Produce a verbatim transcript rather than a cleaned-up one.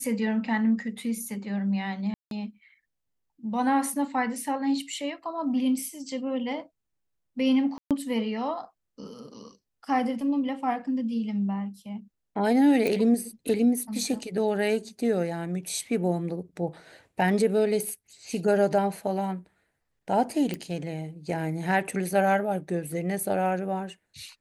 hissediyorum, kendimi kötü hissediyorum yani. Hani bana aslında fayda sağlayan hiçbir şey yok ama bilinçsizce böyle beynim komut veriyor. Iı, Kaydırdığımın bile farkında değilim belki. Aynen öyle, Çok elimiz elimiz bir sıkıntı. şekilde oraya gidiyor, yani müthiş bir bağımlılık bu. Bence böyle s- sigaradan falan daha tehlikeli. Yani her türlü zarar var, gözlerine zararı var.